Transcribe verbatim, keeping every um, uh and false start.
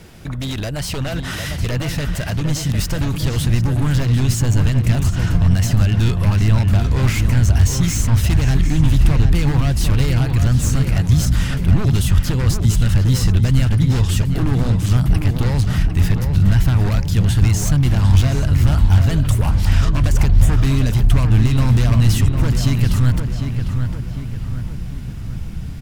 Rugby, la nationale et la défaite à domicile du Stade qui recevait Bourgoin-Jallieu seize à vingt-quatre. En National deux, Orléans bat Auch quinze à six. En Fédéral un, victoire de Peyrehorade sur l'Eyrac vingt-cinq à dix. De Lourdes sur Tyros dix-neuf à dix et de Bagnères de Bigorre sur Oloron vingt à quatorze. Défaite de Nafarrois qui recevait Saint-Médard-en-Jalles vingt à vingt-trois. En basket Pro B, la victoire de l'Élan Béarnais sur Poitiers quatre-vingt-trois.